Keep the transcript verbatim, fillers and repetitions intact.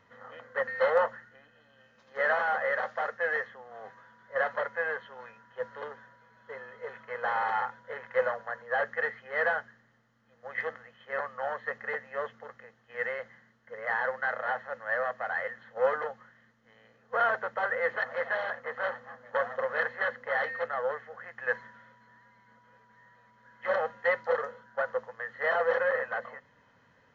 inventó y, y era, era parte de su, era parte de su inquietud el, el que la, el que la humanidad creciera, y muchos dijeron no, se cree Dios porque quiere crear una raza nueva para él solo. Y bueno, total, esa, esa, esas controversias que hay con Adolfo Hitler. Yo opté por, cuando comencé a ver la ciencia